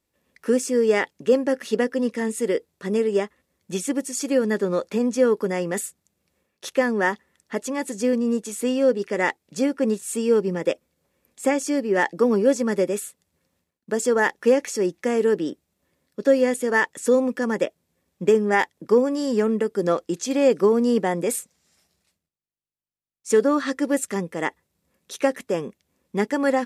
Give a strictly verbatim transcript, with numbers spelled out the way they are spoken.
空襲や原爆被爆に関するパネルや実物資料などの展示を行います。期間ははちがつじゅうににち水曜日からじゅうくにち水曜日まで、最終日はごごよじまでです。場所は区役所いっかいロビー。お問い合わせは総務課まで。電話 ごーにーよんろくのいちぜろごに 番です。書道博物館から企画展中村